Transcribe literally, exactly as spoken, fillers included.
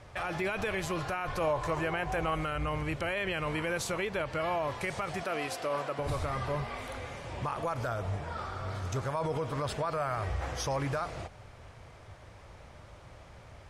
Al di là del risultato, che ovviamente non, non vi premia, non vi vede sorridere, però che partita ha visto da bordo campo? Ma guarda, giocavamo contro una squadra solida,